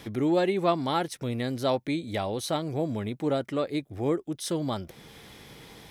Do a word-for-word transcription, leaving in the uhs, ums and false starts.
फेब्रुवारी वा मार्च म्हयन्यांत जावपी याओसांग हो मणिपुरांतलो एक व्हड उत्सव मानतात.